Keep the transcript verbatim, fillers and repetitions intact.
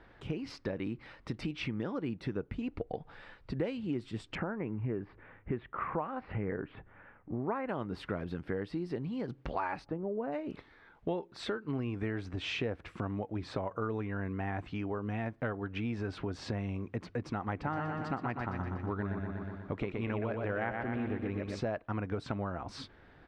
case study to teach humility to the people. Today he is just turning his his crosshairs right on the scribes and Pharisees, and he is blasting away. Well, certainly there's the shift from what we saw earlier in Matthew, where Matt, or where Jesus was saying, "It's it's not my time. It's not my time. We're gonna okay. You know what? They're after me. They're getting upset. I'm gonna go somewhere else."